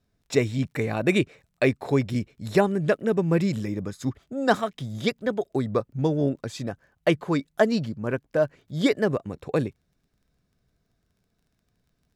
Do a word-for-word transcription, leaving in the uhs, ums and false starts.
ꯆꯍꯤ ꯀꯌꯥꯗꯒꯤ ꯑꯩꯈꯣꯏꯒꯤ ꯌꯥꯝꯅ ꯅꯛꯅꯕ ꯃꯔꯤ ꯂꯩꯔꯕꯁꯨ ꯅꯍꯥꯛꯀꯤ ꯌꯦꯛꯅꯕ ꯑꯣꯏꯕ ꯃꯋꯣꯡ ꯑꯁꯤꯅ ꯑꯩꯈꯣꯏ ꯑꯅꯤꯒꯤ ꯃꯔꯛꯇ ꯌꯦꯠꯅꯕ ꯑꯃ ꯊꯣꯛꯍꯜꯂꯤ꯫